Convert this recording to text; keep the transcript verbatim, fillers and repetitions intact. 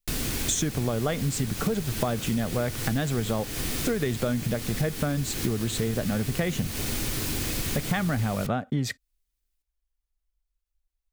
super low latency because of the five G network, and as a result, through these bone conductive headphones, you would receive that notification. The camera, however, is